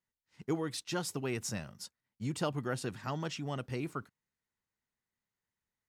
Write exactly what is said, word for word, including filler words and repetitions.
It works just the way it sounds. You tell Progressive how much you want to pay for